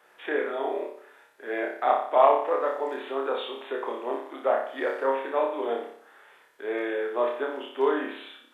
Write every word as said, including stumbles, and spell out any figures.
serão é, a pauta da Comissão de Assuntos Econômicos daqui até o final do ano. É, nós temos dois